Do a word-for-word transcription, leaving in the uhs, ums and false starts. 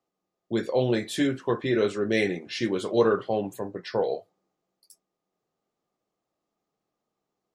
With only two torpedoes remaining, she was ordered home from patrol.